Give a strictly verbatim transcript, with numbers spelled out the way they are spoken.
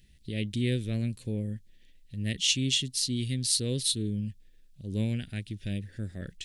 the idea of Valancourt, and that she should see him so soon, alone occupied her heart.